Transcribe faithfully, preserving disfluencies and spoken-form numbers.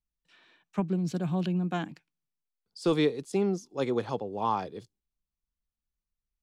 problems that are holding them back. Sylvia, it seems like it would help a lot if